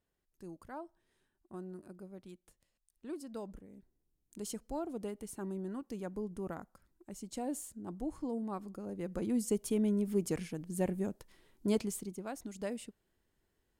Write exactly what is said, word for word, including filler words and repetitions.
ты украл, он говорит: люди добрые. До сих пор, вот до этой самой минуты я был дурак. А сейчас набухло ума в голове, боюсь, за темя не выдержит, взорвет. Нет ли среди вас нуждающих?